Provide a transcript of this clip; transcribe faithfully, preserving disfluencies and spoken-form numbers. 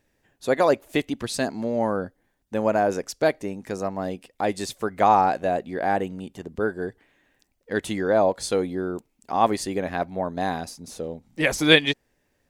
So I got like fifty percent more than what I was expecting because I'm like, I just forgot that you're adding meat to the burger or to your elk. So you're obviously going to have more mass. And so, yeah, so then just